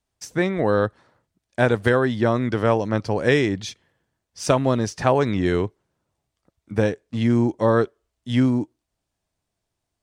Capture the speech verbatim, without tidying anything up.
thing where at a very young developmental age, someone is telling you that you are you